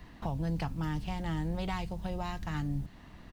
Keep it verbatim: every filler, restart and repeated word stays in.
ขอเงินกลับมาแค่นั้นไม่ได้ก็ค่อยว่ากัน